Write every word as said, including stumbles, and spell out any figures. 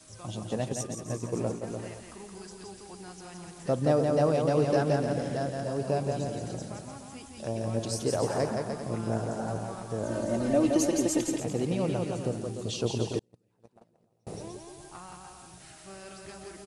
عشان تنافس الناس دي كلها. طب ناوي ناوي ناوي تعمل ناوي تعمل ماجستير او حاجه ولا يعني ناوي تسلك سلك الاكاديمي ولا هتفضل في الشغل وكده؟